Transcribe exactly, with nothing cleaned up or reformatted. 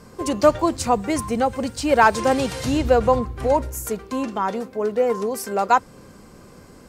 युद्ध को छब्बीस दिन पूरी राजधानी कीव एवं पोर्ट सिटी मारिउपोल रे रूस लगा